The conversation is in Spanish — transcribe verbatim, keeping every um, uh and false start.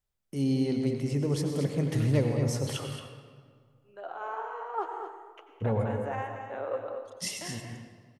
y el veintisiete por ciento de la gente opina como nosotros. No, ¿qué Pero está bueno, pasando? sí, sí.